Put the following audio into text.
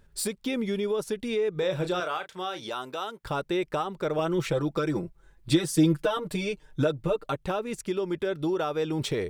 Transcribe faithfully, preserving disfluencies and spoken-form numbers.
સિક્કિમ યુનિવર્સિટીએ બે હજાર આઠમાં યાંગાંગ ખાતે કામ કરવાનું શરૂ કર્યું, જે સિંગતામથી લગભગ અઠ્ઠાવીસ કિલોમીટર દૂર આવેલું છે.